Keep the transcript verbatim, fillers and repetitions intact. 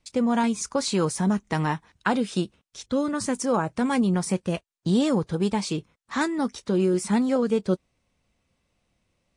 してもらい少し収まったが、ある日、祈祷の札を頭に乗せて、家を飛び出し、半の木という山用でと、